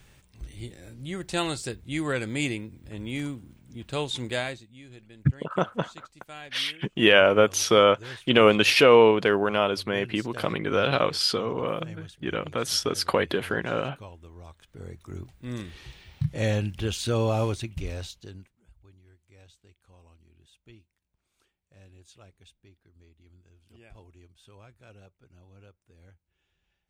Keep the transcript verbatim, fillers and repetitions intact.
He, uh, you were telling us that you were at a meeting and you you told some guys that you had been drinking for sixty-five years. Yeah, that's uh, you know, in the show there were not as many people coming to that house, so uh, you know, that's that's quite different. Uh, called the Roxbury Group, mm. and uh, so I was a guest, and when you're a guest, they call on you to speak, and it's like a speaker medium. There's a yeah. podium, so I got up and I went up there.